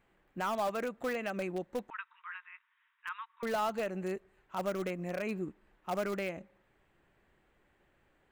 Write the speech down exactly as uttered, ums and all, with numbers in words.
நாம் அவருக்குள்ளே நம்மை ஒப்பு கொடுக்கும் பொழுது நமக்குள்ளாக இருந்து அவருடைய நிறைவு, அவருடைய